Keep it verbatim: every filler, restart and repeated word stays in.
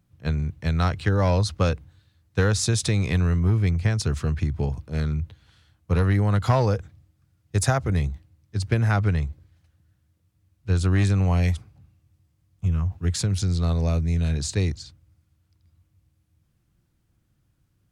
and, and not cure-alls, but they're assisting in removing cancer from people. And whatever you want to call it, it's happening. It's been happening. There's a reason why, you know, Rick Simpson's not allowed in the United States.